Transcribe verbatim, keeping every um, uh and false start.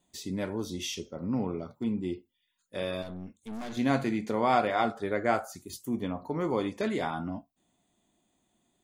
si innervosisce per nulla. Quindi eh, immaginate di trovare altri ragazzi che studiano come voi l'italiano